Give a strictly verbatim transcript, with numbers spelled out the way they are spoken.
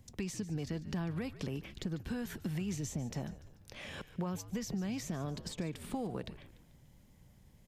be submitted directly to the Perth Visa Centre. Whilst this may sound straightforward,